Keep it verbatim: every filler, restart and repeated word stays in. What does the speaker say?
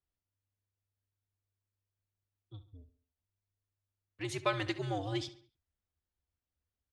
Ujú. Principalmente, como vos dijiste,